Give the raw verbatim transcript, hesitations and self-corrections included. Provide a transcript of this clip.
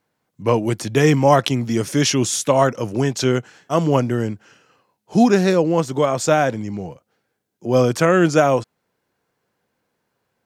But with today marking the official start of winter, I'm wondering, who the hell wants to go outside anymore? Well, it turns out